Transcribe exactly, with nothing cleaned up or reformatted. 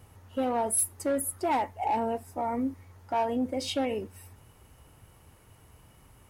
He was two steps away from calling the sheriff.